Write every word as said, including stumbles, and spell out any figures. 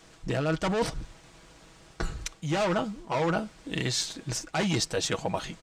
de al altavoz. Y ahora, ahora es, ahí está ese ojo mágico.